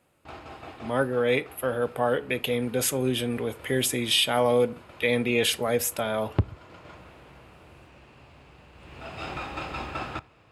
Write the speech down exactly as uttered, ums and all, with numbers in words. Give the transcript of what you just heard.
Marguerite, for her part, became disillusioned with Piercy's shallow, dandyish lifestyle.